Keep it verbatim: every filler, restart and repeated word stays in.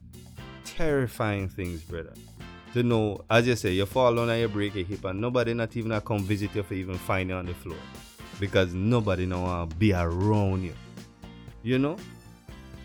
Terrifying things, brother. To know, as you say, you fall down and you break your hip and nobody not even come visit you for even find you on the floor. Because nobody no want to be around you. You know?